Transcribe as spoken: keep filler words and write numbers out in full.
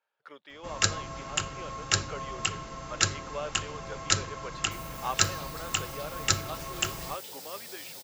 કૃતિઓ આપણા ઇતિહાસની અનન્ય કડીઓ છે અને એકવાર તેઓ જતી રહે પછી આપણે આપણા સહિયારા ઇતિહાસનો એક ભાગ ગુમાવી દઈશું.